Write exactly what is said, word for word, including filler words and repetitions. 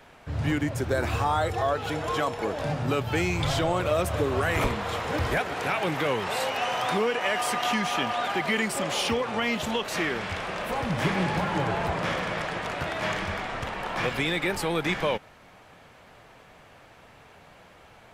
Beauty to that high arching jumper. Levine showing us the range. Yep, that one goes. Good execution. They're getting some short range looks here. From Jimmy Butler. Levine against Oladipo.